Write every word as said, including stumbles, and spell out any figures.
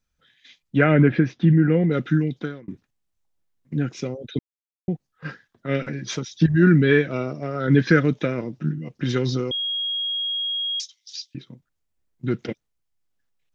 Il y a un effet stimulant, mais à plus long terme. C'est-à-dire que ça entre, euh, ça stimule, mais à, à un effet retard, à, plus- à plusieurs heures disons, de temps.